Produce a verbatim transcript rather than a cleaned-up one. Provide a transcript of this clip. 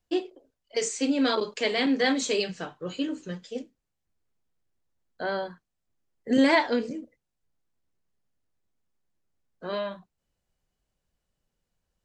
السينما والكلام ده مش هينفع، روحي له في مكان. اه. لا قولي. اه.